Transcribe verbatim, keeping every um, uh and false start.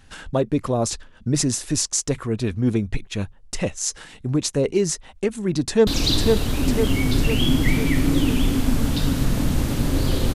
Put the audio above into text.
might be classed Missus Fisk's decorative moving picture, Tess, in which there is every determined... Determ- determ- determ-